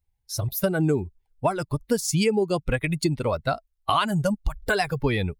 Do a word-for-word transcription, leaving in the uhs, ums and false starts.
సంస్థ నన్ను వాళ్ళ కొత్త సీఎంఓగా ప్రకటించిన తర్వాత ఆనందం పట్టలేకపోయాను.